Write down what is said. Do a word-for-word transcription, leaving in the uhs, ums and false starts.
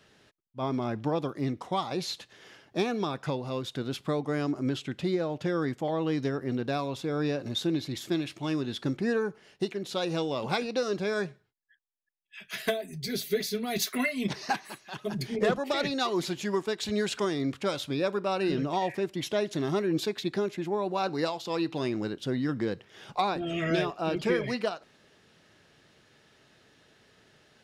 by my brother in Christ and my co-host of this program, Mister T L Terry Farley, there in the Dallas area. And as soon as he's finished playing with his computer, he can say hello. How you doing, Terry? Just fixing my screen. Everybody okay. knows that you were fixing your screen. Trust me, everybody in all fifty states and one hundred sixty countries worldwide, we all saw you playing with it, so you're good. All right, all right. now, uh, okay. Terry, we got...